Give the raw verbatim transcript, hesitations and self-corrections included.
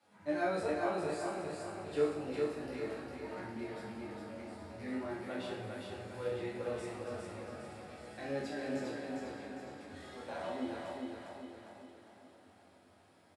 And I was like, I was like, jokingly, jokingly, during my impression, what Jay does, and then it turned into